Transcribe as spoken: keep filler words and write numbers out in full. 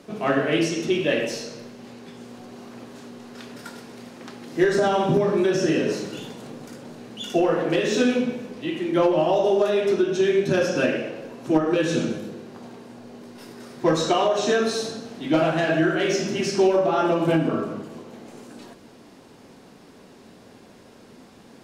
are your A C T dates. Here's how important this is. For admission, you can go all the way to the June test date for admission. For scholarships, you got to have your A C T score by November.